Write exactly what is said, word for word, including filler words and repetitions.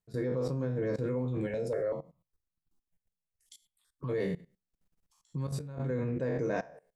No sé qué pasó, me debería hacer como si me hubiera descargado. Ok. Vamos a hacer una pregunta clara.